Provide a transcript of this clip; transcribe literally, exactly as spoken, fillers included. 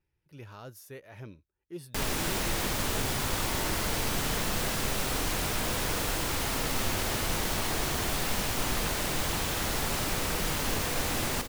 لحاظ سے اہم، اس